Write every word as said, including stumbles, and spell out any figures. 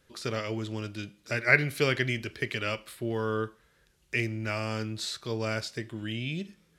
books that I always wanted to... I, I didn't feel like I needed to pick it up for a non-Scholastic read.